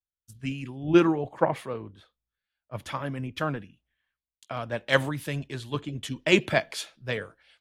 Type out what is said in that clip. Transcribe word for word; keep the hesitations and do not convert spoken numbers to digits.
the literal crossroads of time and eternity, uh, that everything is looking to apex there.